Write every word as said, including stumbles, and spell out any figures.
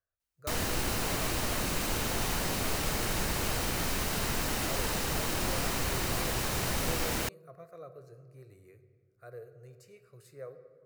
आफाथालाफोरजों गेलेयो आरो नैथि खावसेयाव